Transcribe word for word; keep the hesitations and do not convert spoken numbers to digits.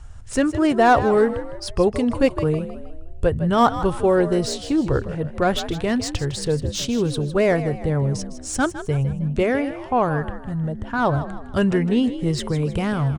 Simply that word, spoken quickly, but not before this Hubert had brushed against her so that she was aware that there was something very hard and metallic underneath his grey gown.